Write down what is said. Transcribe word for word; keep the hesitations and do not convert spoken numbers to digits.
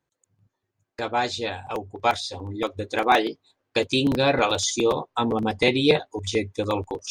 Que vaja a ocupar-se un lloc de treball que tinga relació amb la matèria objecte del curs.